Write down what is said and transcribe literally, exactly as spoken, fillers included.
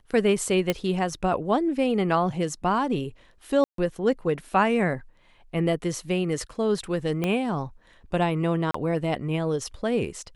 For they say that he has but one vein in all his body, filled with liquid fire, and that this vein is closed with a nail, but I know not where that nail is placed.